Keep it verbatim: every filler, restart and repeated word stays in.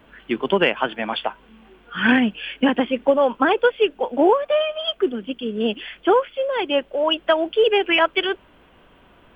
いうことで始めました。はい、で私、この毎年ゴールデンウィークの時期に調布市内でこういった大きいイベントやってる